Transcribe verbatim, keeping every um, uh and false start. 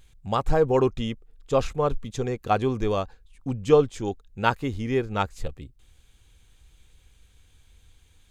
মাথায় বড় টিপ, চশমার পিছনে কাজল দেওয়া, উজ্জ্বল চোখ, নাকে হীরের নাকছাবি